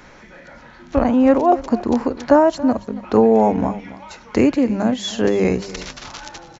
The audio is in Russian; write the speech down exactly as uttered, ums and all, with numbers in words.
планировка двухэтажного дома четыре на шесть